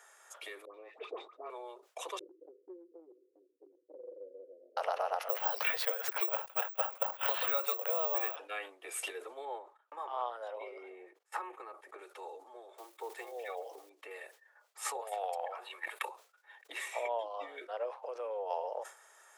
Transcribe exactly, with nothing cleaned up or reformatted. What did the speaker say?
けどね、あの今年あららららら大丈夫ですか。今年はちょっと作れてないんですけれども、まあ、あなるほど、えー、寒くなってくるともう本当天気を見てそわそわし始めるという。あなるほど。